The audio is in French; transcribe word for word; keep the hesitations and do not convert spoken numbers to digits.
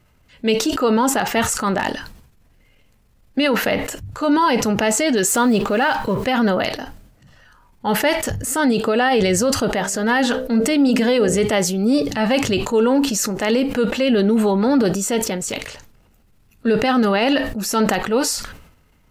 mais qui commence à faire scandale. Mais au fait, comment est-on passé de Saint Nicolas au Père Noël ? En fait, Saint Nicolas et les autres personnages ont émigré aux États-Unis avec les colons qui sont allés peupler le Nouveau Monde au dix-septième siècle. Le Père Noël, ou Santa Claus,